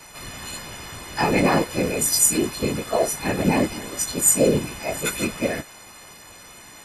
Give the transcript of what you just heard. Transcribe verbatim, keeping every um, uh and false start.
I'm an alchemist simply because I'm an alchemist, he said, as if prepared.